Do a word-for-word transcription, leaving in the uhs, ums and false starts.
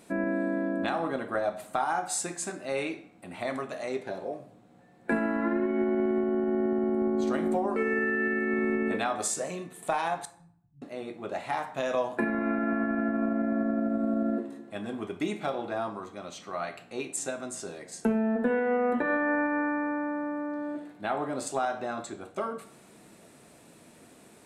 Now we're going to grab five, six, and eight and hammer the A pedal. String four. And now the same five, and eight with a half pedal. And then with the B pedal down, we're going to strike eight, seven, six. Now we're going to slide down to the third.